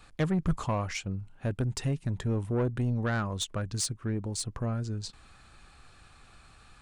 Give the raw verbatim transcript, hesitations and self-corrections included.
Every precaution had been taken to avoid being roused by disagreeable surprises.